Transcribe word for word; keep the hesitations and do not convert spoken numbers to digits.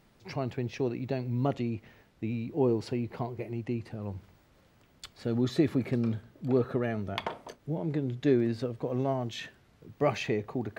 trying to ensure that you don't muddy the oil so you can't get any detail on. So we'll see if we can work around that. What I'm going to do is I've got a large brush here called a